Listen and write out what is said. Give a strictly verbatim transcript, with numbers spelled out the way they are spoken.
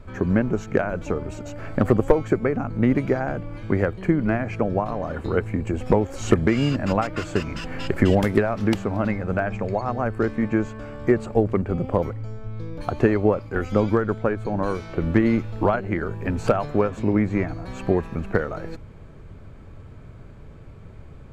Tremendous guide services. And for the folks that may not need a guide, we have two national wildlife refuges, both Sabine and Lacassine. If you want to get out and do some hunting in the national wildlife refuges, it's open to the public. I tell you what, there's no greater place on earth to be right here in Southwest Louisiana, Sportsman's Paradise.